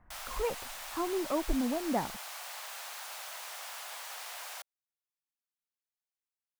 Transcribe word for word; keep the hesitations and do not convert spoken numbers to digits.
Quick, help me open the window.